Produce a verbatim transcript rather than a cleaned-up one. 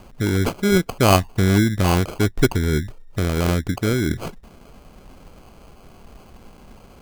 Is this doctor not the typical, uh, today?